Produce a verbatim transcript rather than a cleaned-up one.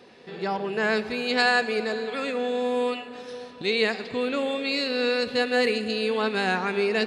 يرنا فيها من العيون ليأكلوا من ثمره وما عملت